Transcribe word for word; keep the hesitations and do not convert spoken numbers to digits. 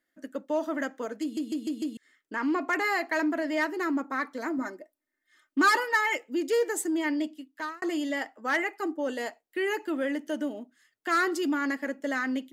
போக விட போறது நம்ம பட கிளம்புறதையாவது நாம பார்க்கலாம் வாங்க. மறுநாள் விஜயதசமி அன்னைக்கு காலையில வழக்கம் போல கிழக்கு வெளுத்ததும் காஞ்சி மாநகரத்துல அன்னைக்கு